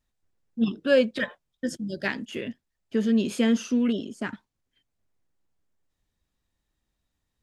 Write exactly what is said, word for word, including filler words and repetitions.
你对这事情的感觉，就是你先梳理一下。